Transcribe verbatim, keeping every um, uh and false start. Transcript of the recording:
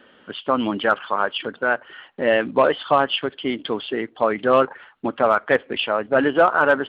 افغانستان منجر خواهد شد و باعث خواهد شد که این توسعه پایدار متوقف بشود و لذا عربستان